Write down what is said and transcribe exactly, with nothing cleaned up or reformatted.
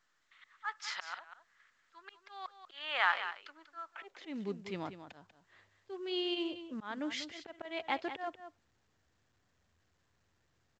আচ্ছা, তুমি তো এআই, তুমি তো কৃত্রিম বুদ্ধিমত্তা, তুমি মানুষদের ব্যাপারে এতটা